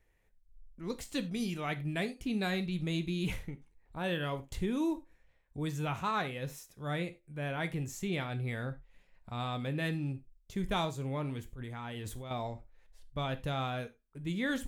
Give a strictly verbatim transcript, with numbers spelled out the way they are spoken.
looks to me like nineteen ninety, maybe, I don't know, two was the highest, right, that I can see on here. Um, and then two thousand one was pretty high as well. But uh, the years